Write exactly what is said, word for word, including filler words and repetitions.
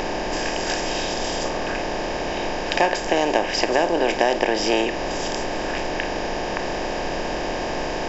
Как стендов, всегда буду ждать друзей.